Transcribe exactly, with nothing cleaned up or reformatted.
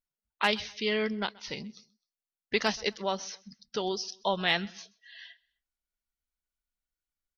I fear nothing, because it was those omens